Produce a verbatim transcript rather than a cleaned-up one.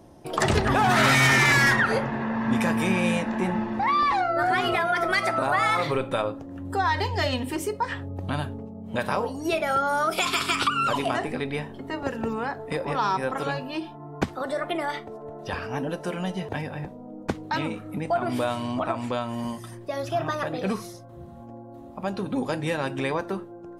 Dikagetin. Makanya jangan macam-macam, Pak. Ah, brutal. Kok ada nggak infus sih, Pak? Mana? Nggak tahu. Oh, iya dong. Tadi mati kali dia. Kita berdua. Yuk, yuk, lapar lagi. Aku jorokin ya, Pak. Jangan, udah turun aja. Ayo, ayo. Ini, ini tambang, waduh. tambang. Jangan sekir banyak nih. Aduh. Apaan tuh? Tuh kan dia lagi lewat tuh.